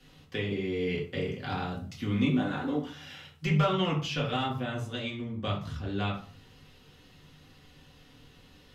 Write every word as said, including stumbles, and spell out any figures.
הדיונים הללו, דיברנו על פשרה ואז ראינו בהתחלה